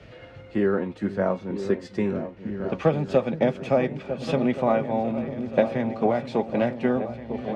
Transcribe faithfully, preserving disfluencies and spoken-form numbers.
here in two thousand sixteen. The presence of an F-type seventy-five ohm F M coaxial connector